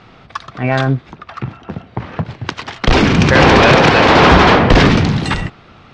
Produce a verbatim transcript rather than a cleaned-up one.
I got him.